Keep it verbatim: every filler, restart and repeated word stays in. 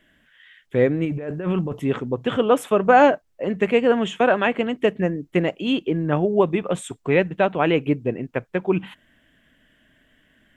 فاهمني؟ ده ده في البطيخ. البطيخ الاصفر بقى انت كده كده مش فارقه معاك ان انت تن- تنقيه، ان هو بيبقى السكريات بتاعته عاليه جدا، انت بتاكل.